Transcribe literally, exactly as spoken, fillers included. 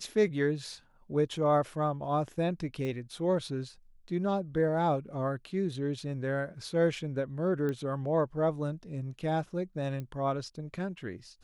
figures, which are from authenticated sources, do not bear out our accusers in their assertion that murders are more prevalent in Catholic than in Protestant countries.